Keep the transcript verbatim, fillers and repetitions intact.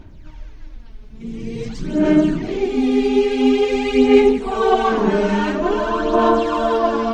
It will be forever.